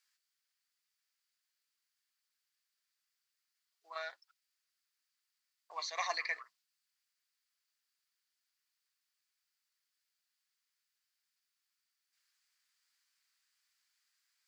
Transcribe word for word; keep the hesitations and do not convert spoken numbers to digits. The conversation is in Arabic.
و هو الصراحة اللي كان